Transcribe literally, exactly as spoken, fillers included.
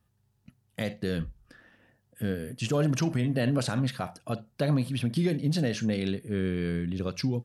at øh, øh, de står ligesom med to pinde, den anden var sammenhængskraft, og der kan man, hvis man kigger i den internationale øh, litteratur,